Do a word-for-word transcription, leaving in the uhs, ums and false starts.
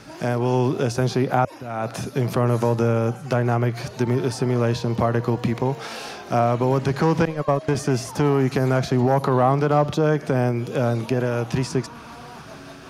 And we'll essentially add that in front of all the dynamic simulation particle people. Uh, but what the cool thing about this is too, you can actually walk around an object and, and get a three sixty